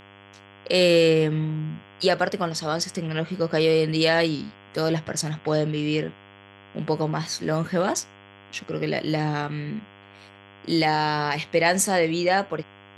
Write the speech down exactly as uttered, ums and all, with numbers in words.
Eh, y aparte con los avances tecnológicos que hay hoy en día y todas las personas pueden vivir un poco más longevas, yo creo que la, la, mm, la esperanza de vida, por